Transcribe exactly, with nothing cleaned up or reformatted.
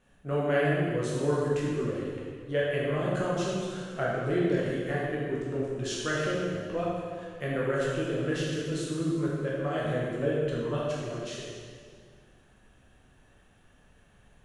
No man was more vituperated, yet in my conscience I believe that he acted with both discretion and pluck, and arrested a mischievous movement that might have led to much bloodshed.